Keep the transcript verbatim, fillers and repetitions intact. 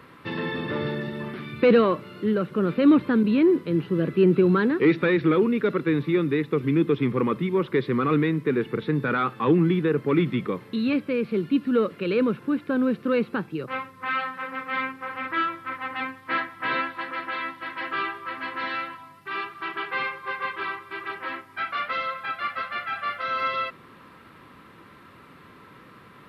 Pero, ¿los conocemos también en su vertiente humana? Esta es la única pretensión de estos minutos informativos que semanalmente les presentará a un líder político. Y este es el título que le hemos puesto a nuestro espacio.